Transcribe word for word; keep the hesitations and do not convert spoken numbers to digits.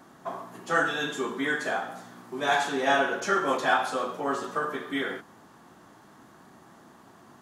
and turned it into a beer tap. We've actually added a turbo tap so it pours the perfect beer.